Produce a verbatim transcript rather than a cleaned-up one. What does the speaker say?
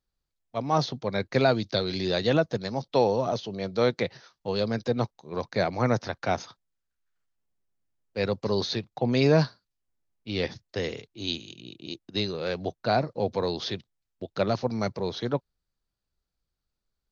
Vamos a suponer que la habitabilidad ya la tenemos todo, asumiendo de que obviamente nos, nos quedamos en nuestras casas, pero producir comida y este, y, y digo, eh, buscar o producir, buscar la forma de producirlo